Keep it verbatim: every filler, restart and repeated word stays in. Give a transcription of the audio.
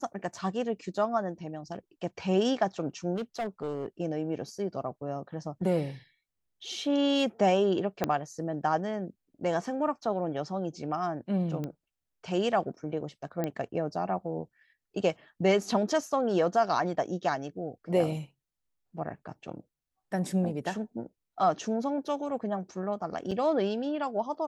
그러니까 자기를 규정하는 대명사를 이렇게 they가 좀 중립적인 의미로 쓰이더라고요. 그래서 네. she, they 이렇게 말했으면 나는 내가 생물학적으로는 여성이지만 음. 좀 they라고 불리고 싶다. 그러니까 여자라고 이게 내 정체성이 여자가 아니다 이게 아니고 그냥 네. 뭐랄까 좀 난 중립이다. 중, 어, 중성적으로 그냥 불러달라 이런 의미라고 하더라고요.